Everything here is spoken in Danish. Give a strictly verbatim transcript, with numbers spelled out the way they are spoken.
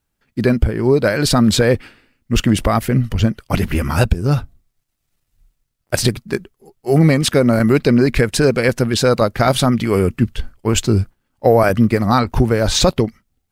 i den periode, der alle sammen sagde, nu skal vi spare femten procent, og det bliver meget bedre. Altså, det, det, unge mennesker, når jeg mødte dem nede i cafeteriet bagefter, vi sad og drak kaffe sammen, de var jo dybt rystede over, at en general kunne være så dum